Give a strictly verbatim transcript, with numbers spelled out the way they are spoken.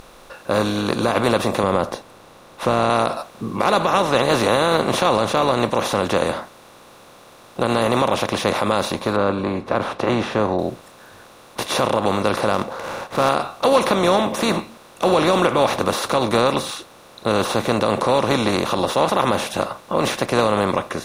اللاعبين لابسين كمامات. فعلى بعض يعني أزين يعني إن شاء الله إن شاء الله إني بروح السنة الجاية، لأنه يعني مرة شكل شيء حماسي كذا اللي تعرف تعيشه وتتشربه من ذا الكلام. فأول كم يوم فيه أول يوم لعبة واحدة بس، كال جيرلز سكند أنكور هي اللي خلصوها، صراحة ما شفتها أو شفتها كذا وأنا ما مركز.